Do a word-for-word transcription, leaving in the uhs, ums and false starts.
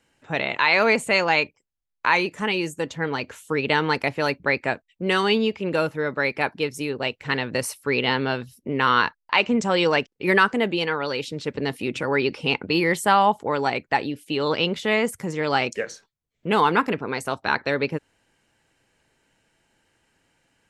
put it. I always say like, I kind of use the term like freedom. Like, I feel like breakup, knowing you can go through a breakup gives you like kind of this freedom of not, I can tell you like, you're not going to be in a relationship in the future where you can't be yourself or like that you feel anxious because you're like, yes, no, I'm not going to put myself back there because